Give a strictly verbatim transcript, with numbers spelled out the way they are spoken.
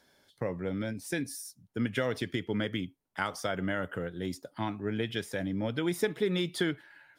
problem. And since the majority of people, maybe outside America at least, aren't religious anymore, do we simply need to